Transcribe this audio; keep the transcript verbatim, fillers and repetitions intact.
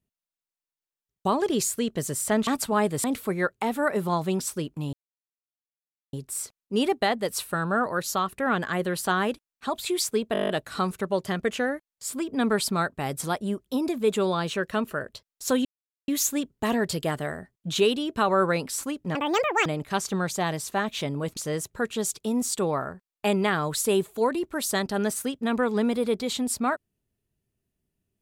Quality sleep is essential. That's why it's designed for your ever-evolving sleep needs. Need a bed that's firmer or softer on either side? Helps you sleep at a comfortable temperature? Sleep Number smart beds let you individualize your comfort, so you, you sleep better together. J D Power ranks Sleep Number number one in customer satisfaction with purchases purchased in-store. And now save forty percent on the Sleep Number limited edition smart